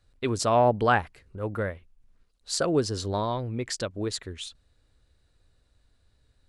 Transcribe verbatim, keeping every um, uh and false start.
It was all black, no gray. So was his long, mixed-up whiskers.